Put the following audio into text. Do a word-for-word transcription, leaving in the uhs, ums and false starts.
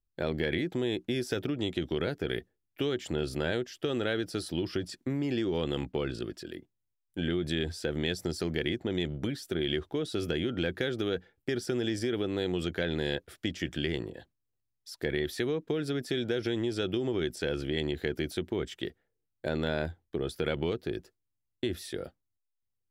Алгоритмы и сотрудники-кураторы точно знают, что нравится слушать миллионам пользователей. Люди совместно с алгоритмами быстро и легко создают для каждого персонализированное музыкальное впечатление. Скорее всего, пользователь даже не задумывается о звеньях этой цепочки. Она просто работает, и все.